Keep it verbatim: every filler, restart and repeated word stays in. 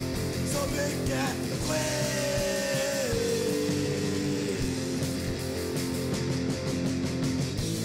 så mycket sker.